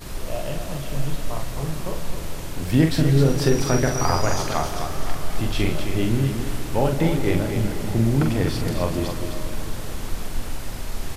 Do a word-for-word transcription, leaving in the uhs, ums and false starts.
Virksomheder tiltrækker arbejdskraft. De tjener penge, hvor en del ender i kommunekassen og vist.